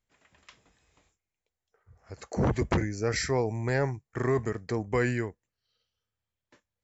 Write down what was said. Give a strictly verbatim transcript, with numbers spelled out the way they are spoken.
откуда произошел мем роберт долбоеб